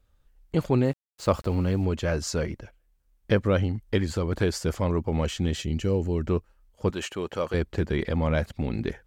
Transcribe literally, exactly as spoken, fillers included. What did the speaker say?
این خونه ساختمان‌های مجزایی داره. ابراهیم الیزابت استفان رو با ماشینش اینجا آورد و خودش تو اتاق ابتدای عمارت مونده.